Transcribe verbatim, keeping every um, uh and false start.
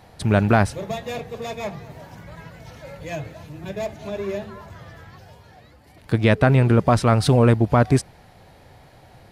sembilan belas. Berbanjar ke belakang. Ya, menghadap Maria. Kegiatan yang dilepas langsung oleh Bupati